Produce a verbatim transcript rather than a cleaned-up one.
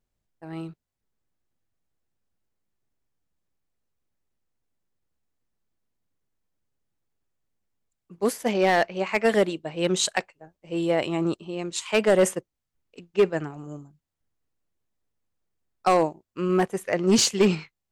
تمام. بُص، هي هي حاجة غريبة، هي مش أكلة، هي يعني هي مش حاجة recipe الجبن عمومًا. آه، ما تسألنيش ليه.